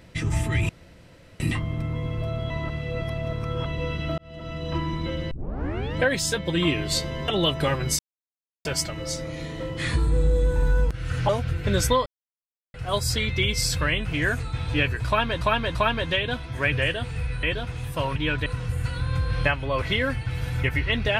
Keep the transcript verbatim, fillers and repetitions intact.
You're free. Very simple to use. Gotta love Garmin systems. Well, in this little L C D screen here, you have your climate, climate, climate data, rain data, data, phone video data. Down below here, you have your in-depth